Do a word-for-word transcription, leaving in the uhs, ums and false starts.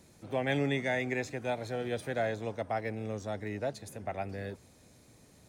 Actualment l'únic ingrés que té la reserva de biosfera és el que paguen els acreditats, que estem parlant de